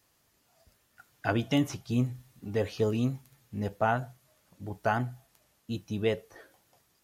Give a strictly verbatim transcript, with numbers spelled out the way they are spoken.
Habita en Sikkim, Darjeeling, Nepal, Bután y Tíbet.